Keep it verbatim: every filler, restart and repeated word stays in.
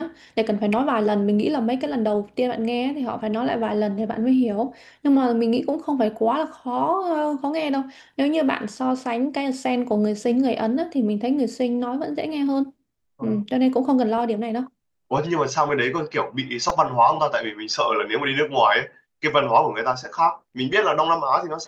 để cần phải nói vài lần. Mình nghĩ là mấy cái lần đầu tiên bạn nghe thì họ phải nói lại vài lần thì bạn mới hiểu, nhưng mà mình nghĩ cũng không phải quá là khó ờ, khó nghe đâu. Nếu như bạn so sánh cái accent của người Sinh người Ấn á, thì mình thấy người Sinh nói vẫn dễ nghe hơn. Ừ, Ừ. cho nên cũng không cần lo điểm này đâu. Ủa, thế nhưng mà sang bên đấy còn kiểu bị sốc văn hóa không ta? Tại vì mình sợ là nếu mà đi nước ngoài ấy, cái văn hóa của người ta sẽ khác. Mình biết là Đông Nam Á thì nó